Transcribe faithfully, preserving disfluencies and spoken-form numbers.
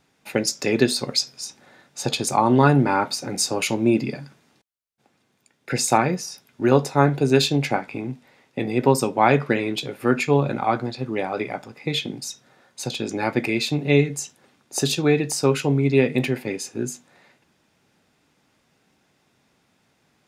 reference data sources, such as online maps and social media. Precise, real-time position tracking enables a wide range of virtual and augmented reality applications, such as navigation aids, situated social media interfaces,